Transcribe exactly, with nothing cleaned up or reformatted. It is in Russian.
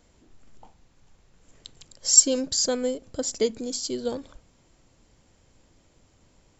симпсоны последний сезон